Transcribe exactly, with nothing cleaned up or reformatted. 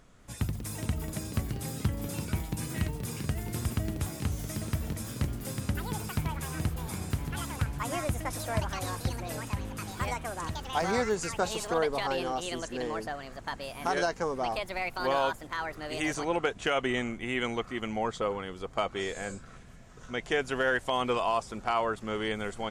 I hear there's a special story behind Austin's name. He even looked even more so when he was a puppy. And How did that come about? The kids are very fond well, of Austin Powers movies. He's a little bit chubby, and he even looked even more so when he was a puppy. And my kids are very fond of the Austin Powers movie, and there's one